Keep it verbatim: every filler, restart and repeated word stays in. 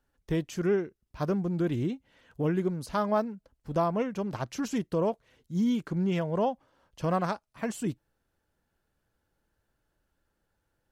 대출을 받은 분들이 원리금 상환 부담을 좀 낮출 수 있도록 이 금리형으로 전환할 수 있